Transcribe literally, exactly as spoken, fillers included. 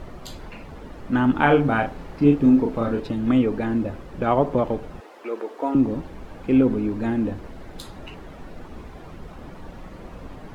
Nam Albert tye tung kupoto ceng me Uganda dok opoko lobo Congo ki lobo Uganda.